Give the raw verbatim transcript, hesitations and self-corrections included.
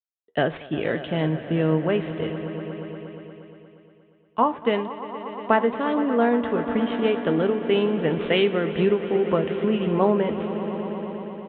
us here can feel wasted. Often, by the time we learn to appreciate the little things and savor beautiful but fleeting moments,